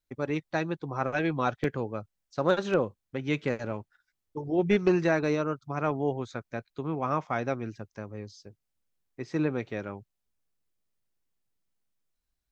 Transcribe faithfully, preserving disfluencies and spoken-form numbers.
पर एक टाइम में तुम्हारा भी मार्केट होगा। समझ रहे हो मैं ये कह रहा हूँ। तो वो भी मिल जाएगा यार, और तुम्हारा वो हो सकता है, तो तुम्हें वहां फायदा मिल सकता है भाई उससे। इसीलिए मैं कह रहा हूँ।